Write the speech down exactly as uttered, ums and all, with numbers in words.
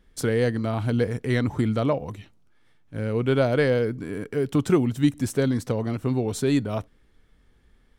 egna eller enskilda lag. Och det där är ett otroligt viktigt ställningstagande från vår sida.